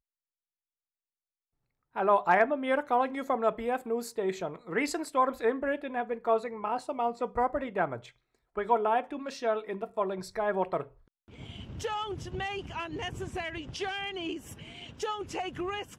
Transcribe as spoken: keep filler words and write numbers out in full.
Hello, I am Amir calling you from the P F News Station. Recent storms in Britain have been causing mass amounts of property damage. We go live to Michelle in the falling skywater. Don't make unnecessary journeys. Don't take risks